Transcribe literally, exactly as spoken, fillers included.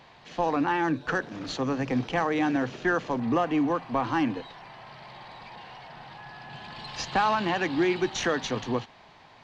fall an iron curtain so that they can carry on their fearful, bloody work behind it. Stalin had agreed with Churchill to a